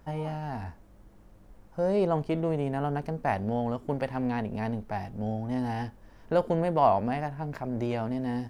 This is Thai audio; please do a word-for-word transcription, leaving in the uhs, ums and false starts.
ใช่อ่ะเฮ้ยลองคิดดูดีนะเรานัดกันแปดโมงแล้วคุณไปทำงานอีกงานหนึ่งแปดโมงเนี่ยนะแล้วคุณไม่บอกแม้กระทั่งคำเดียวเนี่ยนะ